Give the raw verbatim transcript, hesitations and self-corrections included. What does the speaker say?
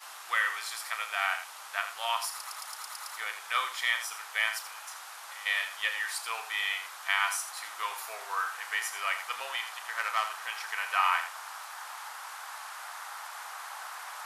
where it was just kind of that, that lost, you had no chance of advancement, and yet you're still being asked to go forward, and basically like, the moment you stick your head up out of the trench, you're going to die.